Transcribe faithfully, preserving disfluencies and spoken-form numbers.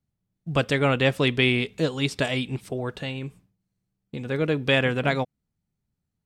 but they're going to definitely be at least an eight and four team. You know, they're going to do better. They're not going